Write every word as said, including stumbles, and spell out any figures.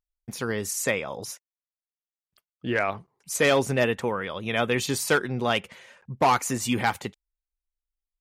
answer is sales. Yeah. Sales and editorial. You know, there's just certain like boxes you have to